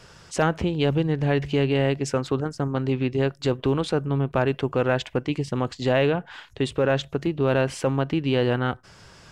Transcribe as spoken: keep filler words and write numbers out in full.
साथ ही यह भी निर्धारित किया गया है कि संशोधन संबंधी विधेयक जब दोनों सदनों में पारित होकर राष्ट्रपति के समक्ष जाएगा तो इस पर राष्ट्रपति द्वारा सम्मति दिया जाना